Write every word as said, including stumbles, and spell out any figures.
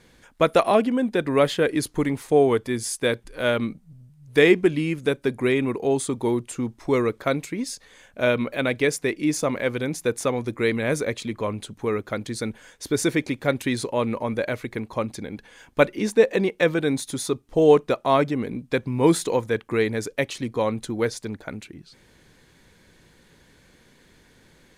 But the argument that Russia is putting forward is that um, they believe that the grain would also go to poorer countries. Um, and I guess there is some evidence that some of the grain has actually gone to poorer countries, and specifically countries on, on the African continent. But is there any evidence to support the argument that most of that grain has actually gone to Western countries?